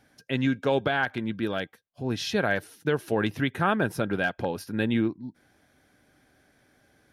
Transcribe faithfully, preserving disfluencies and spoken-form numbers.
and you'd go back and you'd be like, holy shit, I have, there are forty-three comments under that post. And then you